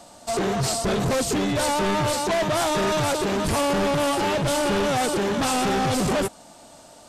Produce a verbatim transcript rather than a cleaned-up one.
خوشیان بود تا ابد من